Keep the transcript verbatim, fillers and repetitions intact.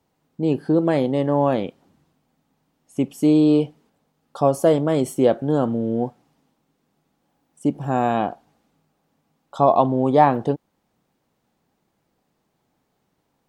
นี่คือไม้น้อยๆสิบสี่เขาใช้ไม้เสียบเนื้อหมูสิบห้าเขาเอาหมูย่างถึง